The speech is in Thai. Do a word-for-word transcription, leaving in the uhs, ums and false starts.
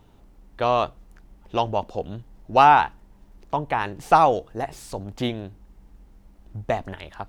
ก็ลองบอกผมว่าต้องการเศร้าและสมจริงแบบไหนครับ